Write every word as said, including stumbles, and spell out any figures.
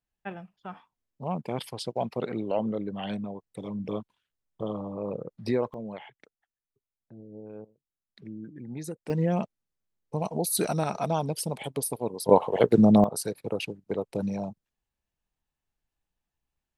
فعلا صح. اه انت عارفه طبعا فرق العمله اللي معانا والكلام ده. فدي رقم واحد. آه، الميزه التانيه، طبعا بصي انا انا عن نفسي انا بحب السفر بصراحه، بحب ان انا اسافر اشوف بلاد تانيه.